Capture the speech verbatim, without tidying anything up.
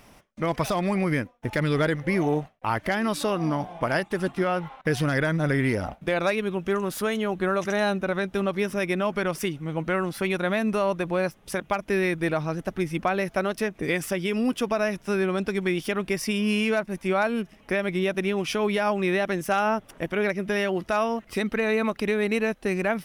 Lo hemos pasado muy muy bien. El cambio de tocar en vivo, acá en Osorno, para este festival, es una gran alegría. De verdad que me cumplieron un sueño, aunque no lo crean, de repente uno piensa de que no, pero sí, me cumplieron un sueño tremendo de poder ser parte de, de los artistas principales esta noche. Ensayé mucho para esto, desde el momento que me dijeron que sí iba al festival, créanme que ya tenía un show, ya una idea pensada. Espero que a la gente le haya gustado. Siempre habíamos querido venir a este gran